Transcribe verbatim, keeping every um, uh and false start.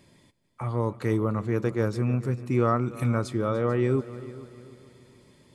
Ah, ok, bueno, fíjate que hacen un festival en la ciudad de Valledupar